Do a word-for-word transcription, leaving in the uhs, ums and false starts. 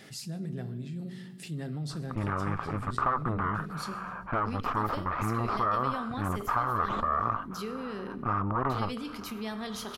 L'islam et de la religion, finalement, c'est un chrétien qui vous a comme ça. Oui, tout à fait, parce qu'il a réveillé en moi cette foi. Dieu, tu lui avais dit que tu viendrais le chercher.